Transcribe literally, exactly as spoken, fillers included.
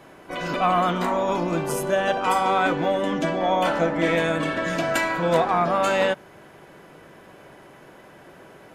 On roads that I won't walk again, for I am